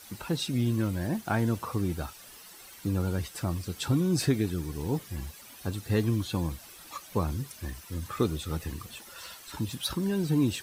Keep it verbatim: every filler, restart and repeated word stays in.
팔십이 년에 I Know Korea다. 이 노래가 히트하면서 전 세계적으로 아주 대중성을 확보한 그런 프로듀서가 된 거죠. 삼십삼 년생이시고